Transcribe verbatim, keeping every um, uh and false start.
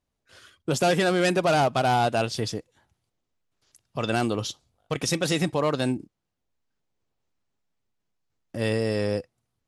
Lo estaba diciendo en mi mente para, para tal, sí, sí. Ordenándolos. Porque siempre se dicen por orden. Eh,